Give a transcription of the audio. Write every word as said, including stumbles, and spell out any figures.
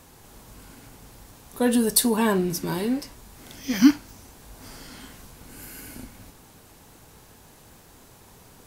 Gotta do the two hands, mind? Yeah.